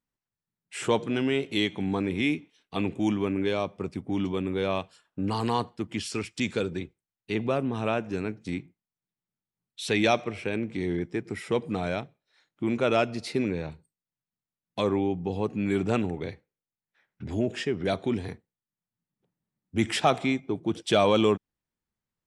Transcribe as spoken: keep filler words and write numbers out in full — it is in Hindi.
स्वप्न में एक मन ही अनुकूल बन गया, प्रतिकूल बन गया, नानात्व की सृष्टि कर दी। एक बार महाराज जनक जी शैया पर शयन किए हुए थे तो स्वप्न आया कि उनका राज्य छिन गया और वो बहुत निर्धन हो गए, भूख से व्याकुल हैं। भिक्षा की तो कुछ चावल और